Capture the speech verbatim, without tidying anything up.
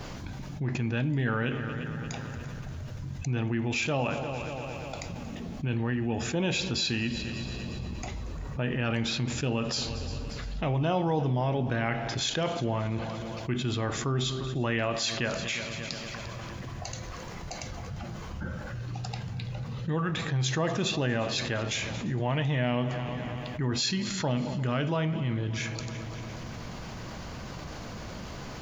We can then mirror it, and then we will shell it. Then we will finish the seat by adding some fillets. I will now roll the model back to step one, which is our first layout sketch. In order to construct this layout sketch, you want to have your seat front guideline image